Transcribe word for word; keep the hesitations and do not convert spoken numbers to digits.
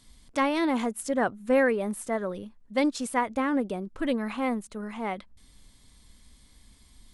Diana had stood up very unsteadily. Then she sat down again, putting her hands to her head.